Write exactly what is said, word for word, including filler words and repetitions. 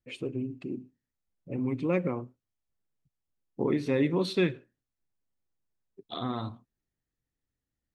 a história inteira. É muito legal. Pois é, e você? Ah,